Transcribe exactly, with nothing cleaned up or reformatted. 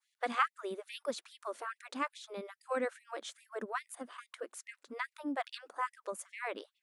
But happily the vanquished people found protection in a quarter from which they would once have had to expect nothing but implacable severity.